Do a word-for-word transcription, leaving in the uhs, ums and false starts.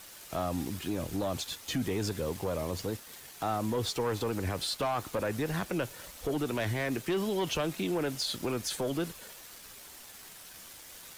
um, you know, launched two days ago, quite honestly. Um, most stores don't even have stock, but I did happen to hold it in my hand. It feels a little chunky when it's when it's folded.